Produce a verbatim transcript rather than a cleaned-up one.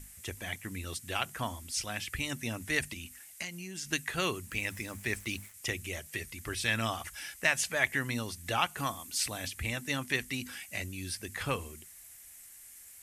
to factormeals.com slash Pantheon fifty and use the code Pantheon fifty to get fifty percent off. That's factormeals.com slash Pantheon fifty and use the code